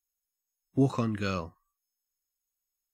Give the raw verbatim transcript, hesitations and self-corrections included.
Walk on, girl.